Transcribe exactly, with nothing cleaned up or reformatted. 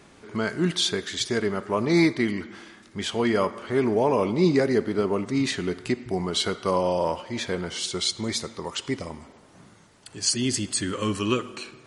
Me üldse eksisteerime planeedil, mis hoiab elualal nii järjepideval viisil, et kipume seda iseenesest mõistetavaks pidama. It's easy to overlook